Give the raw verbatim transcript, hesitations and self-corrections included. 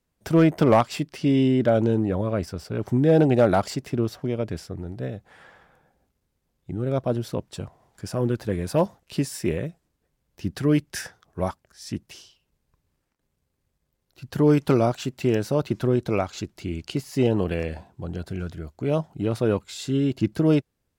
디트로이트 락시티라는 영화가 있었어요. 국내에는 그냥 락시티로 소개가 됐었는데 이 노래가 빠질 수 없죠. 그 사운드 트랙에서 키스의 디트로이트 락시티. 디트로이트 락시티에서 디트로이트 락시티, 키스의 노래 먼저 들려드렸고요. 이어서 역시 디트로이트